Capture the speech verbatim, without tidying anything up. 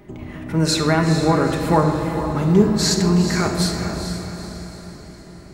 from the surrounding water to form minute stony cups.